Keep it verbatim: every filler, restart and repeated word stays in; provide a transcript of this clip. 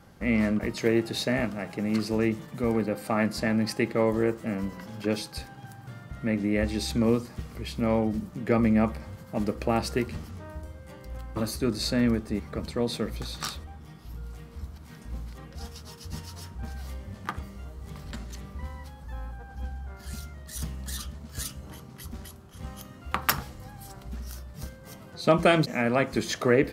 and it's ready to sand. I can easily go with a fine sanding stick over it and just make the edges smooth. There's no gumming up of the plastic. Let's do the same with the control surfaces. Sometimes I like to scrape